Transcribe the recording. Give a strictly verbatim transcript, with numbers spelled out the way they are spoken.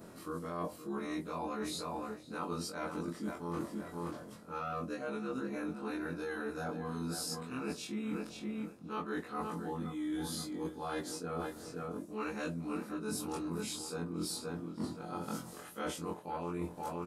for about forty-eight dollars. That was after the coupon. coupon. Uh, they had another hand planer there that was kind of cheap, cheap, not very comfortable to use, looked like, so, so went ahead and went for this one, which said was, said was uh, professional quality. quality.